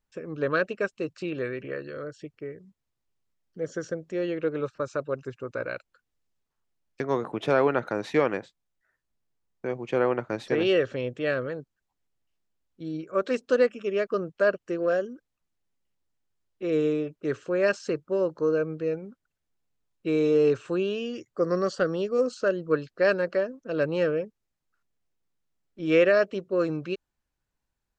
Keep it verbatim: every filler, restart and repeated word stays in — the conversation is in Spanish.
emblemáticas de Chile, diría yo. Así que en ese sentido yo creo que los vas a poder disfrutar harto. Tengo que escuchar algunas canciones. Tengo que escuchar algunas canciones. Sí, definitivamente. Y otra historia que quería contarte igual, eh, que fue hace poco también, que fui con unos amigos al volcán acá, a la nieve, y era tipo invierno,